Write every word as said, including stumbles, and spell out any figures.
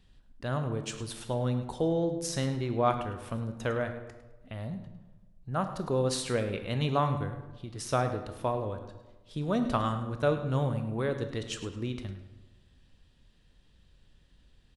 down which was flowing cold, sandy water from the Terek, and, not to go astray any longer, he decided to follow it. He went on without knowing where the ditch would lead him.